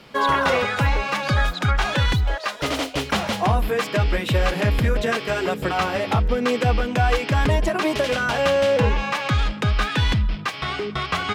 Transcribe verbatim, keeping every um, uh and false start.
Office का pressure है, future का लफड़ा है, अपनी दबंगाई का नेचर भी तगड़ा है।